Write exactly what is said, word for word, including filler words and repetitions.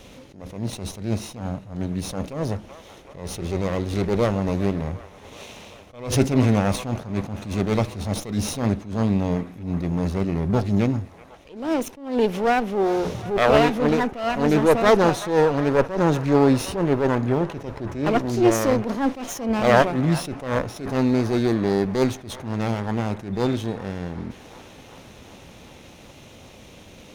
Ma famille s'est installée ici en, en mille huit cent quinze. Alors, c'est le général Gébelard, mon aïeul. La septième génération, premier comte Gébelard, qui s'installe ici en épousant une, une demoiselle bourguignonne. Et là, est-ce qu'on les voit, vos, vos Alors, pères, vos grands-pères? On ne les voit pas dans ce, on les voit pas dans ce bureau ici, on les voit dans le bureau qui est à côté. Alors, qui est a... ce grand personnage? Alors, lui, c'est un, c'est un de mes aïeuls belges, parce que mon arrière-grand-mère était belge. Euh...